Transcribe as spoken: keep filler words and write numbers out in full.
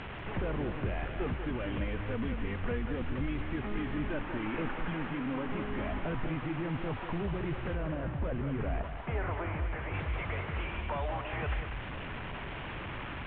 Старуха. Танцевальное событие пройдет вместе с презентацией эксклюзивного диска от резидентов клуба-ресторана «Пальмира». Первые двести гостей получат